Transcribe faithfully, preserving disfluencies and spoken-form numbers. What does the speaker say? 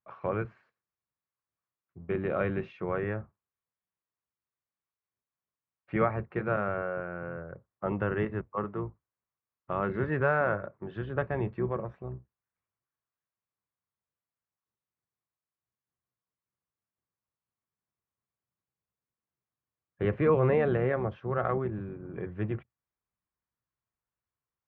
خالص. بيلي ايليش شوية. في واحد كده اندر ريتد برضو. اه جوجي ده، مش جوجي ده كان يوتيوبر اصلا؟ هي في اغنية اللي هي مشهورة قوي ال- الفيديو كليب.